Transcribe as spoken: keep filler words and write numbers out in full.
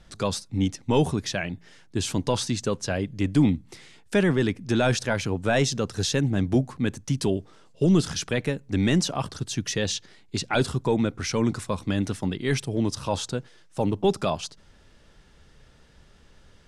podcast niet mogelijk zijn. Dus fantastisch dat zij dit doen. Verder wil ik de luisteraars erop wijzen dat recent mijn boek met de titel honderd gesprekken, de mens achter het succes, is uitgekomen met persoonlijke fragmenten van de eerste honderd gasten van de podcast.